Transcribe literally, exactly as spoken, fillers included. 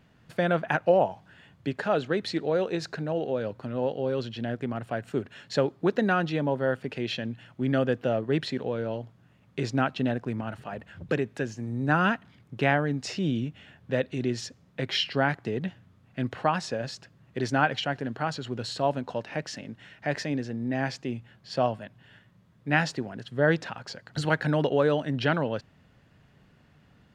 a fan of at all, because rapeseed oil is canola oil. Canola oil is a genetically modified food. So with the non G M O verification, we know that the rapeseed oil is not genetically modified, but it does not guarantee that it is extracted and processed. It is not extracted and processed with a solvent called hexane. Hexane is a nasty solvent. Nasty one. It's very toxic. This is why canola oil in general is